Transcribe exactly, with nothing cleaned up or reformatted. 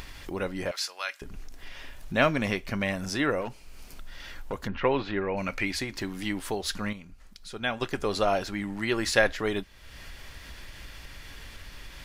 whatever you have selected. Now I'm going to hit Command zero or Control zero on a P C to view full screen. So now look at those eyes. We really saturated